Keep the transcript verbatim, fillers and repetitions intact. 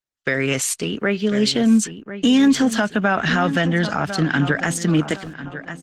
various state regulations, various state regulations and he'll talk about how vendors often underestimate the